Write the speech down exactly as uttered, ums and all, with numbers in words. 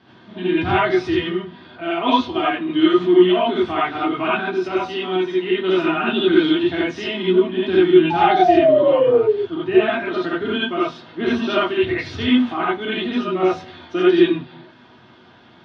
in den Tagesthemen äh, ausbreiten dürfen, wo ich auch gefragt habe, wann hat es das jemals gegeben, dass eine andere Persönlichkeit zehn Minuten Interview in den Tagesthemen bekommen hat. Und der hat etwas verkündet, was wissenschaftlich extrem fragwürdig ist und was seit den